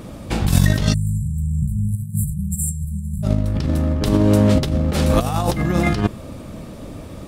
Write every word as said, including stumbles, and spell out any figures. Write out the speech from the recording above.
I'll run.